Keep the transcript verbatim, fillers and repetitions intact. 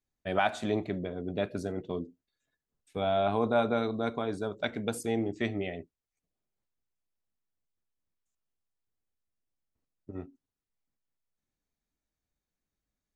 ما يبعتش لينك ب- بداتا زي ما انت قلت. فهو ده ده ده كويس، ده بتاكد بس ايه من فهمي يعني. مم.